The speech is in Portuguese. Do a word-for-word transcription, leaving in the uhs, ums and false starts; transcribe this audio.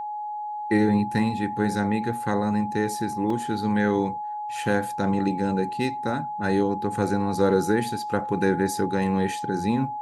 Eu entendi, pois amiga, falando em ter esses luxos, o meu chefe tá me ligando aqui, tá? Aí eu tô fazendo umas horas extras para poder ver se eu ganho um extrazinho.